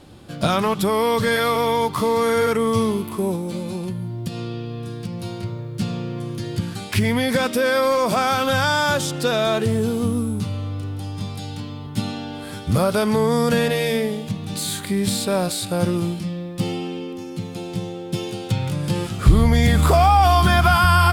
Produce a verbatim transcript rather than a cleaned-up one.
あの峠を越える頃、君が手を離した理由、まだ胸に突き刺さる。踏み込